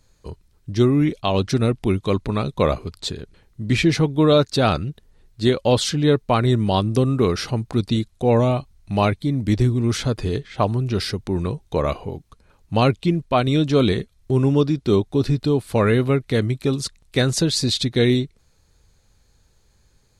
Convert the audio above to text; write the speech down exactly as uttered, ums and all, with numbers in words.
জরুরি আলোচনার পরিকল্পনা করা হচ্ছে। বিশেষজ্ঞরা চান যে অস্ট্রেলিয়ার পানির মানদণ্ড সম্প্রতি কড়া মার্কিন বিধিগুলোর সাথে সামঞ্জস্যপূর্ণ করা হোক। মার্কিন পানীয় জলে অনুমোদিত কথিত ফরএভার কেমিক্যালস ক্যান্সার সৃষ্টিকারী